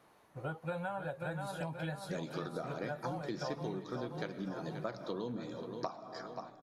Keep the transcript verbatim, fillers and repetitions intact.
Reprenant la tradition classique, da ricordare anche il sepolcro del cardinale Bartolomeo Bach.